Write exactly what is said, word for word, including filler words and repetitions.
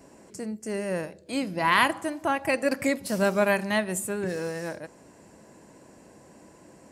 Įvertinta, kad ir kaip čia dabar ar ne visi